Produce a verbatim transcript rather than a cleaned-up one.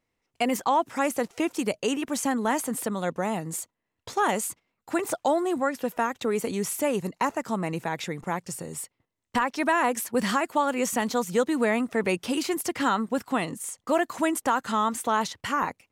And is all priced at fifty to eighty percent less than similar brands. Plus, Quince only works with factories that use safe and ethical manufacturing practices. Pack your bags with high-quality essentials you'll be wearing for vacations to come with Quince. Go to quince.com slash pack